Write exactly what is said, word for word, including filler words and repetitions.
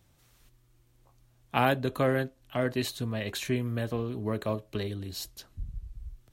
Add the current artist to my extreme metal workout playlist.